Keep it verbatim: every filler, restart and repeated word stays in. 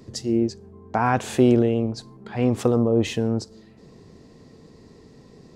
bad feelings, painful emotions.